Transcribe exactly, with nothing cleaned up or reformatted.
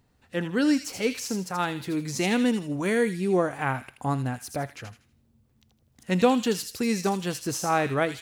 And really take some time to examine where you are at on that spectrum. And don't just, please don't just decide right